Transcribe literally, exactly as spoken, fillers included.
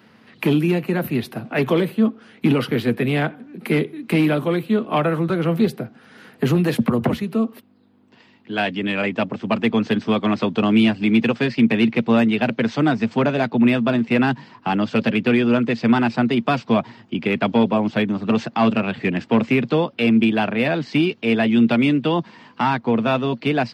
que el día que era fiesta hay colegio y los que se tenía que, que ir al colegio ahora resulta que son fiesta. Es un despropósito. La Generalitat, por su parte, consensúa con las autonomías limítrofes impedir que puedan llegar personas de fuera de la Comunidad Valenciana a nuestro territorio durante Semana Santa y Pascua, y que tampoco podamos ir nosotros a otras regiones. Por cierto, en Vila Real sí, el Ayuntamiento ha acordado que las